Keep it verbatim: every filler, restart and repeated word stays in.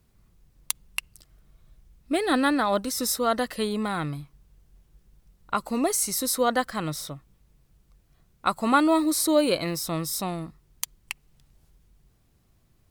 Me nana na ɔde susu adaka yi maa me. Akoma si susu adaka no so. Akoma no ahosuo yɛ nsonson.